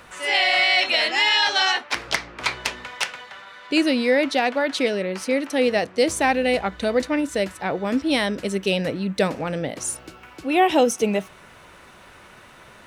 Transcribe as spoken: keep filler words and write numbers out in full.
Sigonella! These are Ura Jaguar cheerleaders here to tell you that this Saturday, October twenty-sixth at one p.m. is a game that you don't want to miss. We are hosting the